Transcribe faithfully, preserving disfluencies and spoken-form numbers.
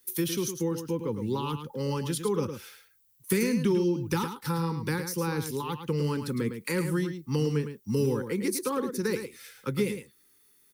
official sportsbook of Locked On. Just go to FanDuel.com backslash Locked On to make every moment more and get started today. Again,